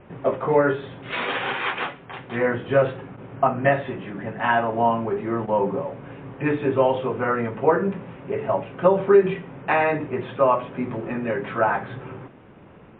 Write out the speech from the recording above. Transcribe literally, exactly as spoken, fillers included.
Of course, there's just a message you can add along with your logo. This is also very important. It helps pilferage, and it stops people in their tracks